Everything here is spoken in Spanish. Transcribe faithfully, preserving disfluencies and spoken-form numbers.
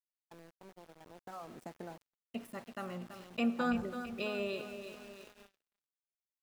donde sea que lo hagas. Exactamente. Entonces, eh,